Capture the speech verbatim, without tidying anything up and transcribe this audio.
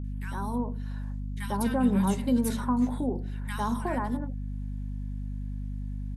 然后然后叫女孩去那个仓库，然后后来那个